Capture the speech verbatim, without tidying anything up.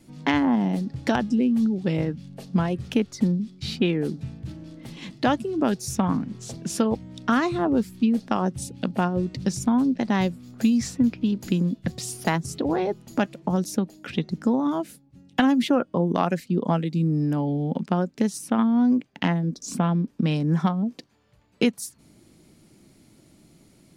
and cuddling with my kitten, Sheru. Talking about songs, so I have a few thoughts about a song that I've recently been obsessed with, but also critical of. And I'm sure a lot of you already know about this song, and some may not. It's